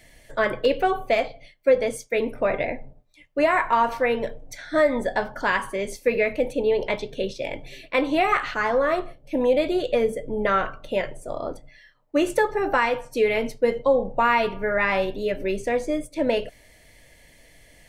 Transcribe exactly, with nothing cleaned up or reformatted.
on April fifth for this spring quarter. We are offering tons of classes for your continuing education, and here at Highline, community is not canceled. We still provide students with a wide variety of resources to make